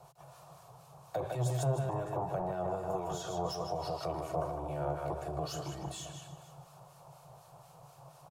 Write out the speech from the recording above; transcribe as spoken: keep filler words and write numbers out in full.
Aquesta ve acompanyada del seu espòs Califòrnia, que té dos fills.